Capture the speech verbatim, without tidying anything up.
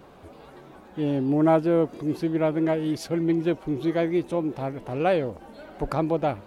예, 문화적 풍습이라든가 이 설명적 풍습이 좀 달라요. 북한보다.